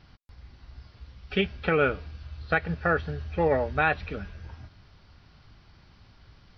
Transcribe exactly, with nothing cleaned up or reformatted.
Kikkalu, second person plural masculine.